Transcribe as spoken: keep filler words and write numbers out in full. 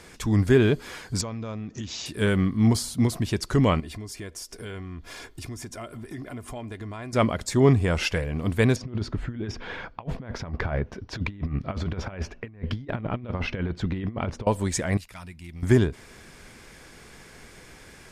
tun will, sondern ich ähm, muss muss mich jetzt kümmern. Ich muss jetzt ähm, ich muss jetzt irgendeine Form der gemeinsamen Aktion herstellen. Und wenn es nur das Gefühl ist, Aufmerksamkeit zu geben, also das heißt Energie an anderer Stelle zu geben, als dort, wo ich sie eigentlich gerade geben will.